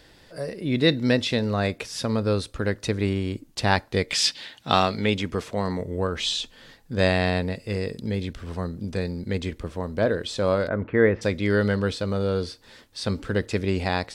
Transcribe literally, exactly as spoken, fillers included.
Uh, you did mention like some of those productivity tactics uh, made you perform worse than it made you perform than made you perform better. So I'm curious, like, do you remember some of those, some productivity hacks